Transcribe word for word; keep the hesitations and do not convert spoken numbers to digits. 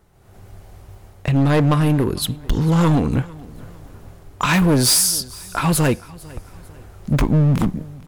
And my mind was blown. I was, I was like,